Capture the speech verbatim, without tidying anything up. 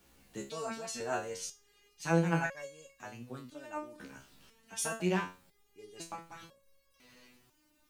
de todas las edades salgan a la calle al encuentro de la burla, la sátira y el desparpajo.